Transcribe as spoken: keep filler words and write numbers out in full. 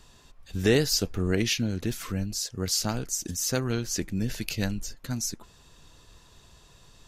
This operational difference results in several significant consequences.